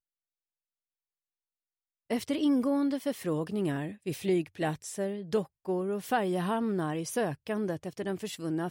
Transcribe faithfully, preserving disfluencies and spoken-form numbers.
Efter ingående förfrågningar vid flygplatser, dockor och färjehamnar i sökandet efter den försvunna